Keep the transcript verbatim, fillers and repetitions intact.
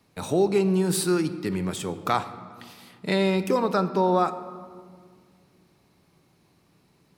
方言ニュースいってみましょうか。えー、今日の担当は